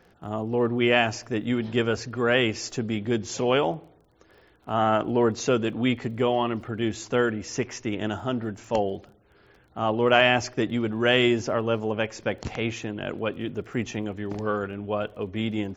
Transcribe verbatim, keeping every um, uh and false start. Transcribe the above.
Uh, Lord, we ask that you would give us grace to be good soil, uh, Lord, so that we could go on and produce thirty, sixty, and one hundred fold. Uh, Lord, I ask that you would raise our level of expectation at what you, the preaching of your word and what obedience